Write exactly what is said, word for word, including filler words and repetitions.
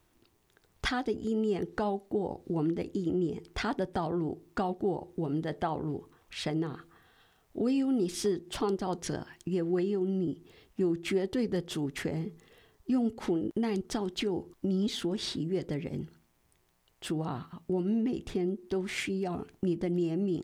他的意念高过我们的意念，他的道路高过我们的道路。神啊，唯有你是创造者，也唯有你有绝对的主权，用苦难造就你所喜悦的人。主啊，我们每天都需要你的怜悯